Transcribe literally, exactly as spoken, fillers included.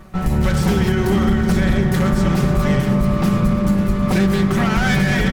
But still your words ain't cut some feet. They've been crying.